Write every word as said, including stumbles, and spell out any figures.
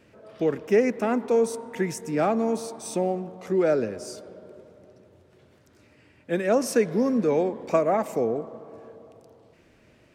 ¿Por qué tantos cristianos son crueles? En el segundo párrafo